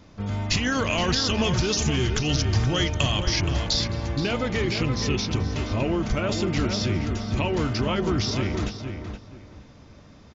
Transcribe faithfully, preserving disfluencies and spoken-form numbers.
Here are some of this vehicle's great options. Navigation system, power passenger seat, power driver's seat,